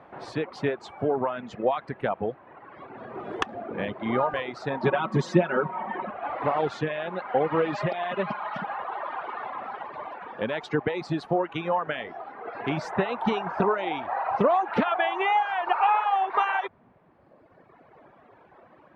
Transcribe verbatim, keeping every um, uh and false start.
Six hits, four runs, walked a couple. And Guillorme sends it out to center. Carlson over his head. And extra bases for Guillorme. He's thinking three. Throw coming in.